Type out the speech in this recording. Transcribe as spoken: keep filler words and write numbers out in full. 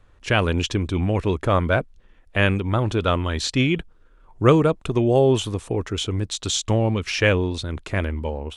challenged him to mortal combat, and, mounted on my steed, rode up to the walls of the fortress amidst a storm of shells and cannon balls.